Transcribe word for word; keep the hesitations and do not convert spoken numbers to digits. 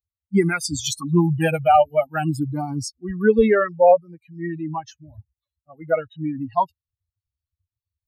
E M S is just a little bit about what REMSA does. We really are involved in the community much more. Uh, we got our community health